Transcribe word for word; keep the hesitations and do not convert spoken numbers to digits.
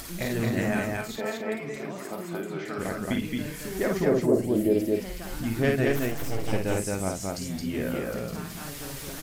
N R französische Rugby. Ja, aber schon, schon, schon, jetzt, jetzt. Die hören jetzt, das, was die,